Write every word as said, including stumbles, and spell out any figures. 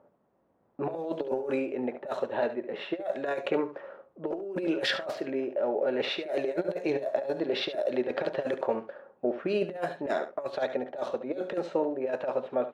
مو ضروري انك تاخذ هذه الاشياء، لكن ضروري الاشخاص اللي او الاشياء اللي انا اذا هذه الاشياء اللي ذكرتها لكم مفيدة، نعم انصحك انك تاخذ يا البنسل يا تاخذ سمارت